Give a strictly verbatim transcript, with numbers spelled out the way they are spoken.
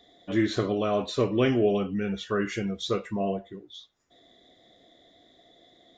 Technologies have allowed sublingual administration of such molecules.